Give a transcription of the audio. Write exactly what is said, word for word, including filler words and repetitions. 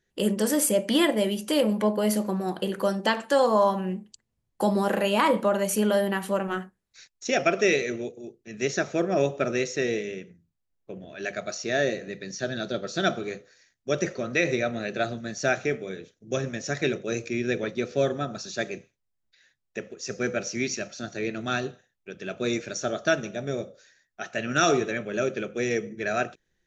Entonces se pierde, ¿viste? Un poco eso, como el contacto mm, como real, por decirlo de una forma. Sí, aparte, eh, vo- vo- de esa forma vos perdés eh, como la capacidad de, de pensar en la otra persona, porque vos te escondés, digamos, detrás de un mensaje, pues vos el mensaje lo podés escribir de cualquier forma, más allá que te pu- se puede percibir si la persona está bien o mal, pero te la puede disfrazar bastante. En cambio, hasta en un audio también, porque el audio te lo puede grabar